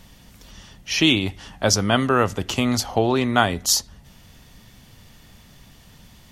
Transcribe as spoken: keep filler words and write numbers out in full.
She, as a member of the King's Holy Knights,